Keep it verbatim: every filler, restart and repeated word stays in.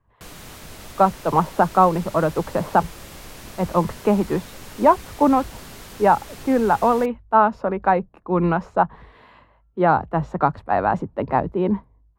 katsomassa Kaunisodotuksessa, että onko kehitys jatkunut. Ja kyllä oli, taas oli kaikki kunnossa. Ja tässä kaksi päivää sitten käytiin